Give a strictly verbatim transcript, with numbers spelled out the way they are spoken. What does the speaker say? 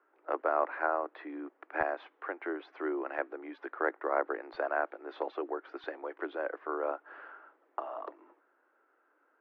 about how to pass printers through and have them use the correct driver in XenApp, and this also works the same way for, for uh, um,